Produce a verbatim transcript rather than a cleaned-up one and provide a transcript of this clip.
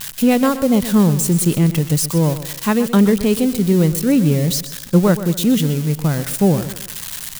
He had not been at home since he entered the school, having undertaken to do in three years the work which usually required four.